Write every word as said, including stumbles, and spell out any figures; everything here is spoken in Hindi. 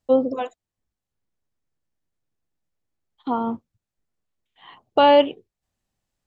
रोजगार। हाँ, पर